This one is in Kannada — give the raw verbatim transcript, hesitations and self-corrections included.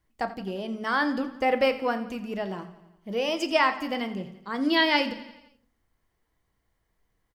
ತಪ್ಪಿಗೆ ನಾನ್ ದುಡ್ಡ್ ತೆರ್ಬೇಕು ಅಂತಿದೀರಲ, ರೇಜಿಗೆ ಆಗ್ತಿದೆ ನಂಗೆ. ಅನ್ಯಾಯ ಇದು!